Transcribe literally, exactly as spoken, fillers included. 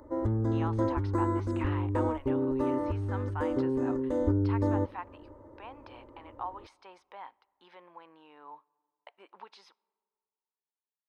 He also talks about this guy. I want to know who he is. He's some scientist, though. Talks about the fact that you bend it and it always stays bent, even when you... Which is